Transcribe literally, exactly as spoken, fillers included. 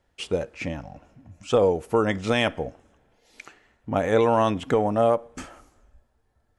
that channel. So for an example, my aileron's going up,